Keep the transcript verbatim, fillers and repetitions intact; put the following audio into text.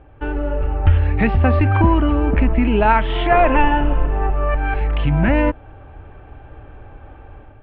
E stai sicuro che ti lascerà chi me